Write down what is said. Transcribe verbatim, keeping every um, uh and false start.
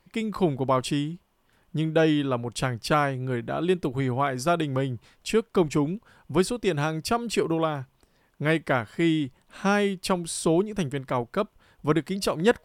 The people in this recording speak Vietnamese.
kinh khủng của báo chí. Nhưng đây là một chàng trai người đã liên tục hủy hoại gia đình mình trước công chúng với số tiền hàng trăm triệu đô la. Ngay cả khi hai trong số những thành viên cao cấp và được kính trọng nhất